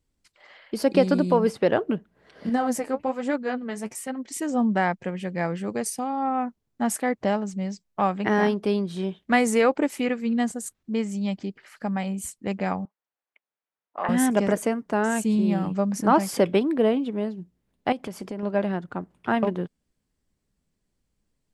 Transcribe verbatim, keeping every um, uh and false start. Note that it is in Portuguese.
Isso aqui é todo o povo E esperando? não, esse aqui é o povo jogando, mas é que você não precisa andar pra jogar. O jogo é só nas cartelas mesmo. Ó, vem Ah, cá. entendi. Mas eu prefiro vir nessas mesinhas aqui que fica mais legal. Ó, Ah, esse dá aqui pra é... sentar Sim, ó, aqui. vamos sentar Nossa, é aqui. bem grande mesmo. Eita, sentei no lugar errado, calma. Ai, meu Deus.